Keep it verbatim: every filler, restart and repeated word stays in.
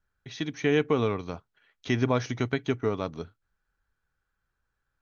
İşte bir şey yapıyorlar orada. Kedi başlı köpek yapıyorlardı.